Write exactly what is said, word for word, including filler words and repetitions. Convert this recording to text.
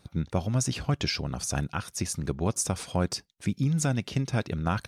warum er sich heute schon auf seinen achtzigsten Geburtstag freut, wie ihn seine Kindheit im Nachkriegsdeutschland